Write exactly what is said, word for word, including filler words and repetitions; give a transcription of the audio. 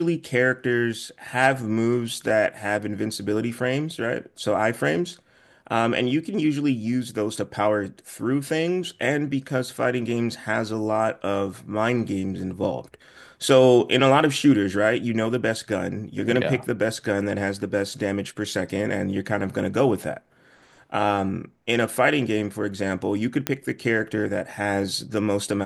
characters have moves that have invincibility frames, right? So iframes. Um, and you can usually use those to power through things, and because fighting games has a lot of mind games involved. So in a lot of shooters, right, you know the best gun. You're gonna pick Yeah. the best gun that has the best damage per second, and you're kind of gonna go with that. Um, in a fighting game, for example, you could pick the character that has the most amount